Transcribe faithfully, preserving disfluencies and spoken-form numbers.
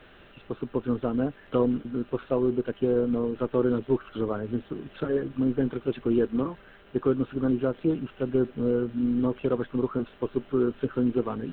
w sposób powiązane, to powstałyby takie no, zatory na dwóch skrzyżowaniach, więc trzeba moim zdaniem traktować jako jedno, jako jedną sygnalizację i wtedy no, kierować tym ruchem w sposób synchronizowany.